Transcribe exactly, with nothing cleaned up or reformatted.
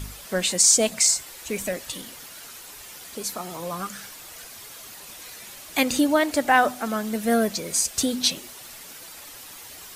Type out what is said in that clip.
verses six through thirteen. Please follow along. And he went about among the villages, teaching.